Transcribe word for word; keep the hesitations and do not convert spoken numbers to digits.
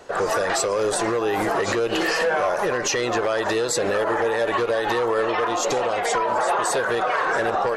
Thing. So it was really a good uh, interchange of ideas, and everybody had a good idea where everybody stood on certain specific and important